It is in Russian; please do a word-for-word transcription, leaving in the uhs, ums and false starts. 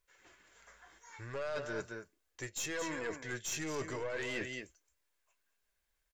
Надо, ты чем мне включила говорит?